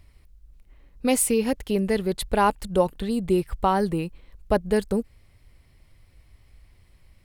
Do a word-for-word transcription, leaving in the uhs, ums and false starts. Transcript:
ਮੈਂ ਸਿਹਤ ਕੇਂਦਰ ਵਿੱਚ ਪ੍ਰਾਪਤ ਡਾਕਟਰੀ ਦੇਖਭਾਲ ਦੇ ਪੱਧਰ ਤੋਂ